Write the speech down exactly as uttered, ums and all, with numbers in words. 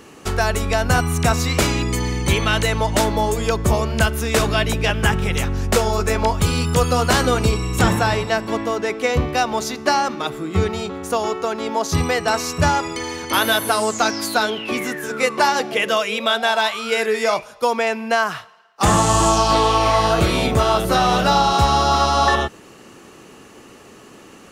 二人が懐かしい。今でも思うよ、こんな強がりがなけりゃどうでもいいことなのに、些細なことで喧嘩もした。真冬に外にも締め出した。あなたをたくさん傷つけたけど、今なら言えるよ、ごめんな。ああ今さら